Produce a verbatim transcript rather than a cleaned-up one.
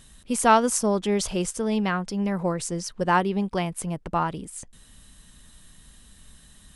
He saw the soldiers hastily mounting their horses without even glancing at the bodies.